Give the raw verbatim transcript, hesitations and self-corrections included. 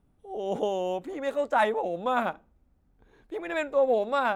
โอ้โหพี่ไม่เข้าใจผมอ่ะพี่ไม่ได้เป็นตัวผมอ่ะ